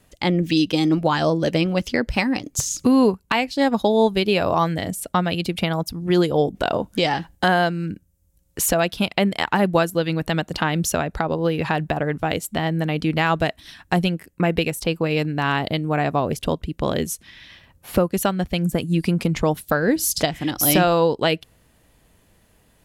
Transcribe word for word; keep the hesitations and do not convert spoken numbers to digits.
and vegan while living with your parents. Ooh, I actually have a whole video on this on my YouTube channel. It's really old though. Yeah. Um, so I can't, and I was living with them at the time, so I probably had better advice then than I do now. But I think my biggest takeaway in that, and what I've always told people, is focus on the things that you can control first. Definitely. So like,